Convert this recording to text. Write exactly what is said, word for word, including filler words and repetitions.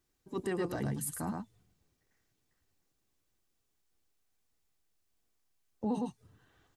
残ってることありますか？お、